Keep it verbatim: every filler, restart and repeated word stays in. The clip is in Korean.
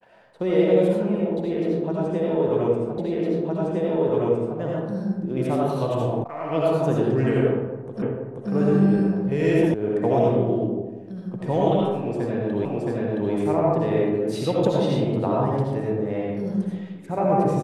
저희 애가 사는 저희 애 좀 봐주세요 이러면서 저희 애 좀 봐주세요 이러면서 하면 응. 의사가 가가지고 아 하면서 이제 돌려요. 막 그, 막 그런 음. 일이 계속 그 병원이 오고 그 음. 병원 같은 곳에는 또 곳에는 또 이 사람들의 그 직업적 신이 또 남아있기 때문에 음. 사람을